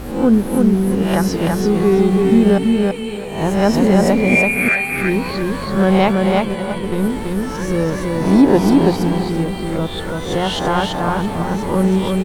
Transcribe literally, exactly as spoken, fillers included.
Und, und ganz, ganz viel Mühe. Also ganz viele Insekten. Man merkt, man merkt, diese Liebe, Liebe, die Gott, Gott sehr stark, stark und, und